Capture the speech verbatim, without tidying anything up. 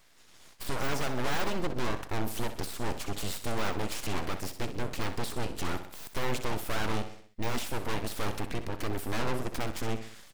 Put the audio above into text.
So as I'm writing the book on Flip the Switch, which is due out next year, but this big boot camp this week, Jack, Thursday, Friday, Nashville Breakfast Factory, people coming from all over the country,